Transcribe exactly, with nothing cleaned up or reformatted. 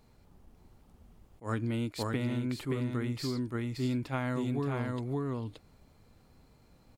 Or it may expand, or it may expand to, embrace to embrace the entire, the world. entire world.